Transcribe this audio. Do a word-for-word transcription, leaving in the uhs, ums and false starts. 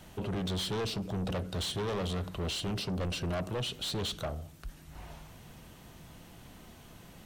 Autorització de subcontractació de les actuacions subvencionables, si escau.